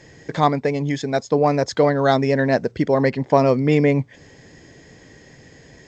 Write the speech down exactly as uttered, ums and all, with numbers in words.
the common thing in Houston. That's the one that's going around the internet that people are making fun of, memeing.